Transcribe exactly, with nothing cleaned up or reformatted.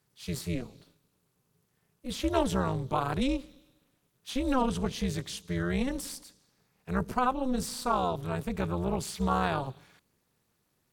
she's healed. She knows her own body. She knows what she's experienced, and her problem is solved. And I think of the little smile